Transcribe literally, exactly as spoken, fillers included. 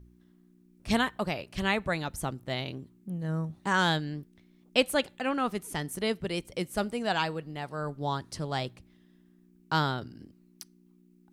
Can I, okay, can I bring up something? No. Um, it's like, I don't know if it's sensitive, but it's, it's something that I would never want to like, um,